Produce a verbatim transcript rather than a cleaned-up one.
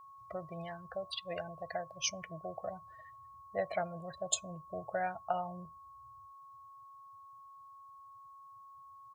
për binjakët që janë dhe karta shumë të bukura, letra me vërtet shumë të bukura. Um,